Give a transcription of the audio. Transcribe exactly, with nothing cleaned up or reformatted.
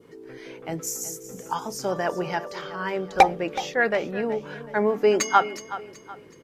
And also that we have time to make sure that you are moving up